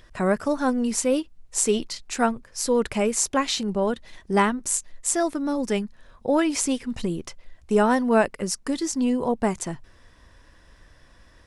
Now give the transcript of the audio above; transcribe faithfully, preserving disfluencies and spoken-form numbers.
Curricle hung, you see? Seat, trunk, sword case, splashing board, lamps, silver moulding, all you see complete, the ironwork as good as new or better.